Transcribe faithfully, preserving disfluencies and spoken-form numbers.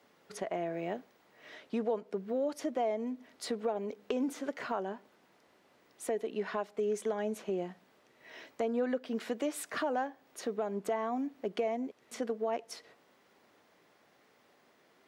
water area. You want the water then to run into the colour so that you have these lines here. Then you're looking for this colour to run down again to the white